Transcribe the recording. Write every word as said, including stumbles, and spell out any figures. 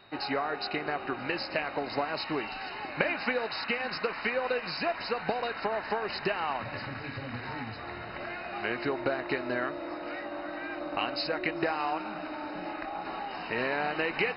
Six yards came after missed tackles last week. Mayfield scans the field and zips a bullet for a first down. Mayfield back in there on second down. And they get